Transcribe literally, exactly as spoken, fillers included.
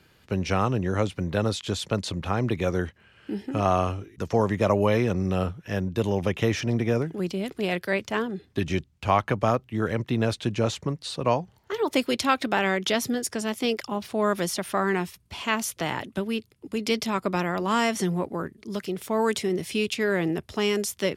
And John and your husband Dennis just spent some time together. Mm-hmm. Uh, the four of you got away and uh, and did a little vacationing together? We did. We had a great time. Did you talk about your empty nest adjustments at all? I don't think we talked about our adjustments because I think all four of us are far enough past that. But we, we did talk about our lives and what we're looking forward to in the future and the plans that